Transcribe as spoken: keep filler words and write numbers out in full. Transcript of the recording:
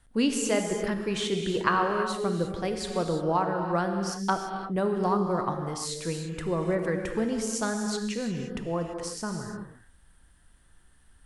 We said the country should be ours from the place where the water runs up, no longer on this stream, to a river twenty suns' journey toward the summer.